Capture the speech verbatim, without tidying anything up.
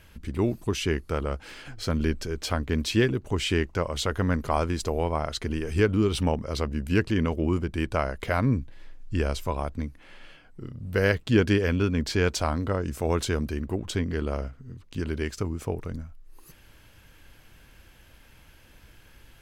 pilotprojekter eller sådan lidt tangentielle projekter, og så kan man gradvist overveje at skalere. Her lyder det som om, altså vi virkelig er rode ved det, der er kernen i jeres forretning. Hvad giver det anledning til at tanker i forhold til, om det er en god ting, eller giver lidt ekstra udfordringer?